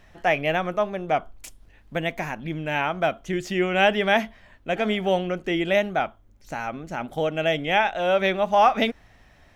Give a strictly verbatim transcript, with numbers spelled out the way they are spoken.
แต่งเนี้ยนะมันต้องเป็นแบบบรรยากาศริมน้ำแบบชิลๆนะดีไหมแล้วก็มีวงดนตรีเล่นแบบสาม สามคนอะไรอย่างเงี้ยเออเพลงก็เพราะเพลง